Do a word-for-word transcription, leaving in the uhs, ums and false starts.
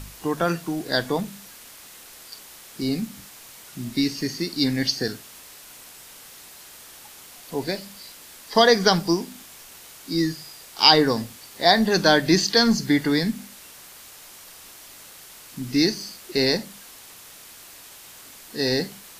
total two atom in B C C unit cell. Okay, for example is iron, and the distance between this A, A